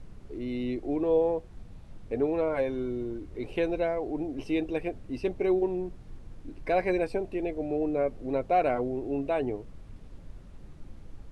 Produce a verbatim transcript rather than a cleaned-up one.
y uno en una el, engendra un, el siguiente, y siempre un, cada generación tiene como una, una tara, un, un daño.